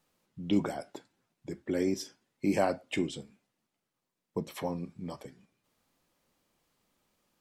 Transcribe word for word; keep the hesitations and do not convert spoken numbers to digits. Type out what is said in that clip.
Dugat, the place he had chosen, but found nothing.